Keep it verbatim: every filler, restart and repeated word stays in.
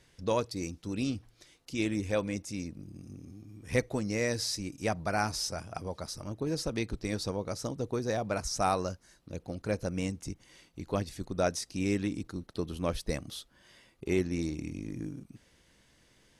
Dott em Turim, que ele realmente reconhece e abraça a vocação. Uma coisa é saber que eu tenho essa vocação, outra coisa é abraçá-la, né, concretamente e com as dificuldades que ele e que todos nós temos. Ele